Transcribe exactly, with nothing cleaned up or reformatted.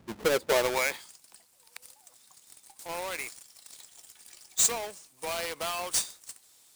That's by the way. Alrighty. So, by about